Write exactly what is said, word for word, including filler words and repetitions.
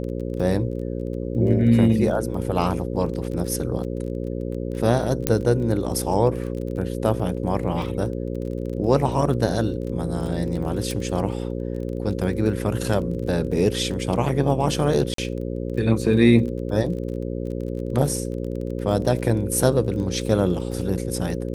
فاهم؟ وكان في أزمة في العالم برضه في نفس الوقت، فأدى ده إن الأسعار ارتفعت مرة واحدة والعرض قل. ما أنا يعني معلش مش هروح كنت بجيب الفرخة ب- بقرش، مش هروح أجيبها بعشرة قرش، كلام سليم. فاهم؟ بس فده كان سبب المشكلة اللي حصلت لي ساعتها.